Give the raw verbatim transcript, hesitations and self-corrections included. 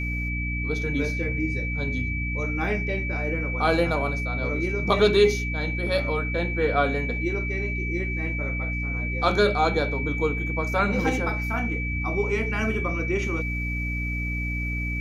West Indies West Indies है हाँ जी, और नाइन टेन पे आयरलैंड आयरलैंड अफगानिस्तान है, और ये लोग बांग्लादेश नाइन पे है और टेन पे आयरलैंड है। ये लोग कह रहे हैं कि एट नाइन पर पाकिस्तान आ गया, अगर आ गया तो बिल्कुल, क्योंकि पाकिस्तान हमेशा पाकिस्तान के अब वो एट नाइन में जो बांग्लादेश और